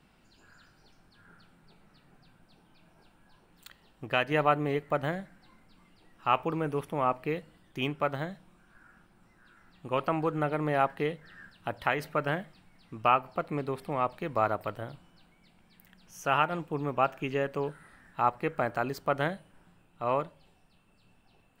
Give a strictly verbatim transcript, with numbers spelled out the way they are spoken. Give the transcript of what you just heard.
गाजियाबाद में एक पद हैं। हापुड़ में दोस्तों आपके तीन पद हैं। गौतम बुद्ध नगर में आपके अट्ठाईस पद हैं। बागपत में दोस्तों आपके बारह पद हैं। सहारनपुर में बात की जाए तो आपके पैंतालीस पद हैं और